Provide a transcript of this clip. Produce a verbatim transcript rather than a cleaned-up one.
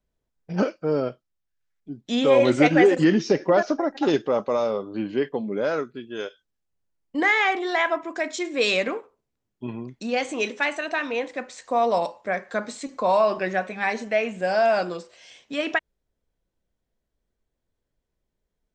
Ah, E então, ele mas ele, sequestra. e ele sequestra pra quê? Pra, pra viver com a mulher? O que que é? Né, ele leva pro cativeiro. Uhum. E assim, ele faz tratamento com a psicóloga, com a psicóloga, já tem mais de dez anos. E aí